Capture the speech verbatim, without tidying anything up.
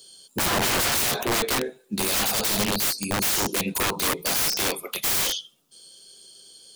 Now, once activated, the alpha channel is used to encode the opacity of a text.